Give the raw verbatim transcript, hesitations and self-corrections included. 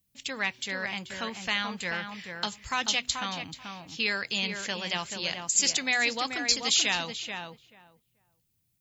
Director and co-founder of Project Home here in Philadelphia. Sister Mary, welcome to the show.